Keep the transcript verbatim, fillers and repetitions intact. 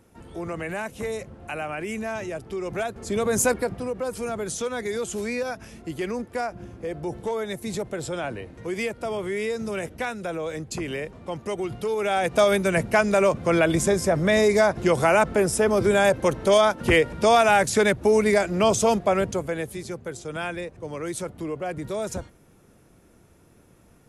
Un homenaje a la Marina y a Arturo Prat, sino pensar que Arturo Prat fue una persona que dio su vida y que nunca eh, buscó beneficios personales. Hoy día estamos viviendo un escándalo en Chile con Procultura, estamos viendo un escándalo con las licencias médicas y ojalá pensemos de una vez por todas que todas las acciones públicas no son para nuestros beneficios personales, como lo hizo Arturo Prat y todas esas